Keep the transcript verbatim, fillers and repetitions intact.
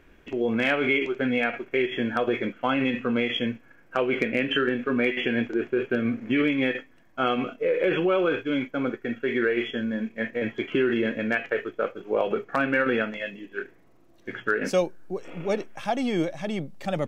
People will navigate within the application, how they can find information, how we can enter information into the system, viewing it, um, as well as doing some of the configuration and, and, and security and, and that type of stuff as well, but primarily on the end user experience. So, what? How do you how do you kind of